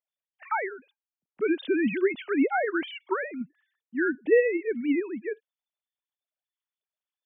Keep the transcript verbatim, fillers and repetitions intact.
tired. But as soon as you reach for the Irish Spring, your day immediately gets